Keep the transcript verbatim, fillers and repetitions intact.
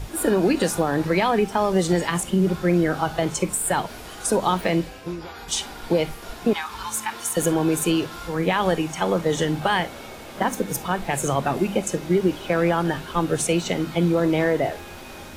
Listen, we just learned reality television is asking you to bring your authentic self. So often we watch with, you know, a little skepticism when we see reality television, but that's what this podcast is all about. We get to really carry on that conversation and your narrative.